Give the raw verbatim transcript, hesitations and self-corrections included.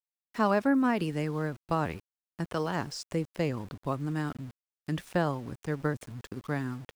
However mighty they were of body, at the last they failed upon the mountain, and fell with their burthen to the ground.